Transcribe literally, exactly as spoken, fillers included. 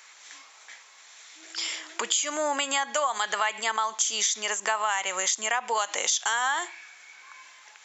Почему у меня дома два дня молчишь, не разговариваешь, не работаешь, а?